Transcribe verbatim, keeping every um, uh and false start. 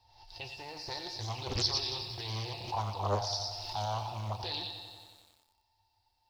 Este es el segundo episodio de cuando vas a un hotel